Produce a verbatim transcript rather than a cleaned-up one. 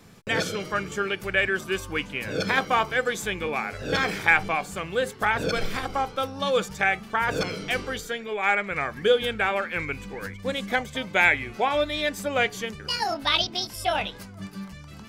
National Furniture Liquidators this weekend. Half off every single item. Not half off some list price, but half off the lowest tag price on every single item in our million dollar inventory. When it comes to value, quality, and selection, nobody beats Shorty.